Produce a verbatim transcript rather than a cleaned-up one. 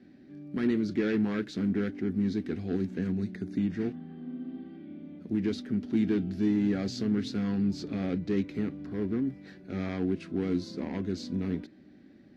My name is Gary Marks. I'm Director of Music at Holy Family Cathedral. We just completed the uh, Summer Sounds uh, Day Camp program, uh, which was August ninth.